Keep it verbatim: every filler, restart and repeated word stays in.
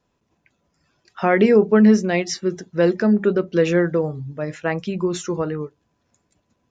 Hardy opened his nights with "Welcome to the Pleasure Dome" by Frankie Goes to Hollywood.